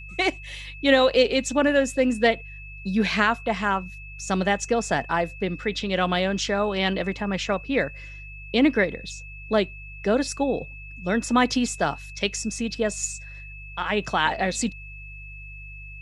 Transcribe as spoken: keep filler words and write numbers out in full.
you know, it, it's one of those things that you have to have some of that skill set. I've been preaching it on my own show and every time I show up here. Integrators, like go to school, learn some I T stuff, take some C T S I class or C T